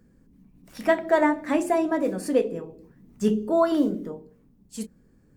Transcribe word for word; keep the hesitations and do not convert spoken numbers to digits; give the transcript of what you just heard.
企画から開催までのすべてを実行委員と